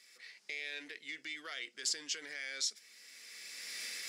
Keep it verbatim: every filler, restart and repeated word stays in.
And you'd be right. This engine has